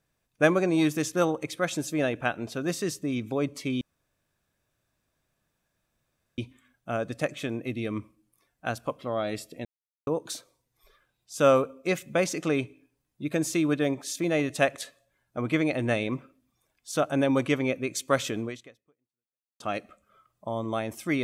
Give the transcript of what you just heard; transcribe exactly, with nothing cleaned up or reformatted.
Then we're going to use this little expressions V N A pattern. So this is the void T uh, detection idiom as popularized in talks. So if basically you can see we're doing S V N A detect and we're giving it a name, so, and then we're giving it the expression which gets put into type on line three